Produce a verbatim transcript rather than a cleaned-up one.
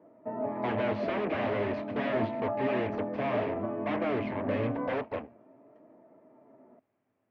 Although some galleries closed for periods of time, others remained open.